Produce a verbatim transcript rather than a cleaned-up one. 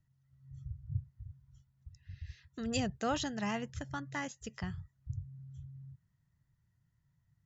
мне тоже нравится фантастика